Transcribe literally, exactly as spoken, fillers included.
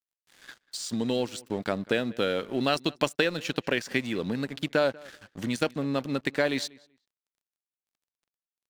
с множеством контента. У нас тут постоянно что-то происходило. Мы на какие-то внезапно на- натыкались